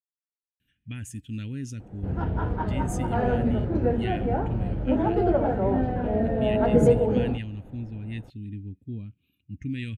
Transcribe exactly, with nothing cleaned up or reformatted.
basi tunaweza kuona jinsi imani ya Mtume Yohana na pia jinsi imani ya wanafunzi wa Yesu ilivyokuwa. Mtume